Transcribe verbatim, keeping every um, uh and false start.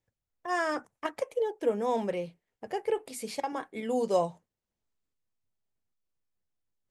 Ah, acá tiene otro nombre. Acá creo que se llama Ludo.